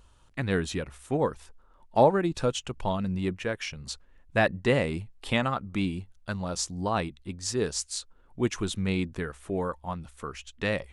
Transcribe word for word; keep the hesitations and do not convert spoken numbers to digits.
And there is yet a fourth, already touched upon in the objections, that day cannot be unless light exists, which was made therefore on the first day.